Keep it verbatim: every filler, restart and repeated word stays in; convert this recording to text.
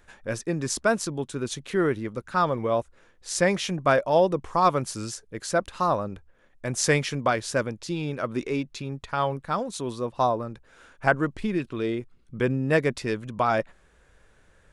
as indispensable to the security of the Commonwealth, sanctioned by all the provinces except Holland, and sanctioned by seventeen of the eighteen town councils of Holland, had repeatedly been negatived by